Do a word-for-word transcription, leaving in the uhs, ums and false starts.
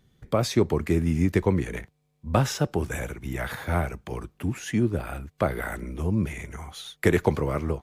Espacio porque Didi te conviene. Vas a poder viajar por tu ciudad pagando menos. ¿Querés comprobarlo?